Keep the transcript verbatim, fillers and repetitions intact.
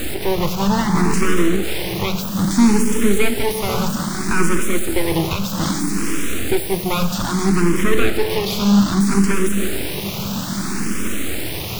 Uh, the following new training achieves to present themselves as accessibility experts. This is meant to enable code application and sometimes